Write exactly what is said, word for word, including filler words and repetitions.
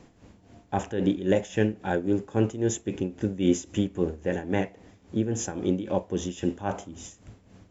After the election, I will continue speaking to these people that I met, even some in the opposition parties.